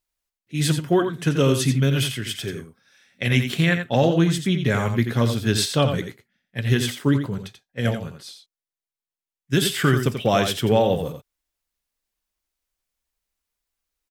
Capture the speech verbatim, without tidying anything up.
He's important to those he ministers to, and he can't always be down because of his stomach and his frequent ailments. This truth applies to all of us.